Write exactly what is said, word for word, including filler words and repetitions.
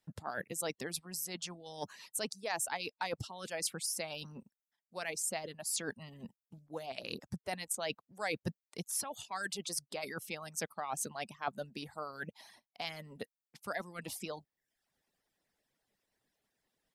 part is like there's residual. It's like, yes, I, I apologize for saying what I said in a certain way, but then it's like, right, but it's so hard to just get your feelings across and like have them be heard and for everyone to feel